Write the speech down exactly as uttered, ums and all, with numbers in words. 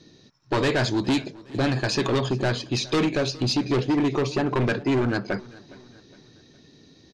Bodegas boutique, granjas ecológicas, históricas y sitios bíblicos se han convertido en atractivos.